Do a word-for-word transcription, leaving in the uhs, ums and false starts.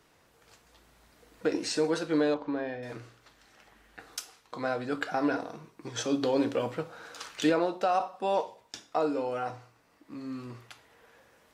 Benissimo, questa più o meno come, come la videocamera, in soldoni proprio. Togliamo il tappo. Allora, mh,